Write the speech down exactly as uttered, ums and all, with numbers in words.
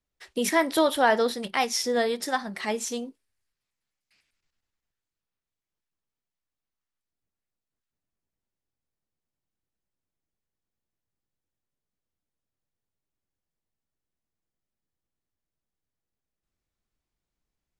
你看做出来都是你爱吃的，又吃的很开心。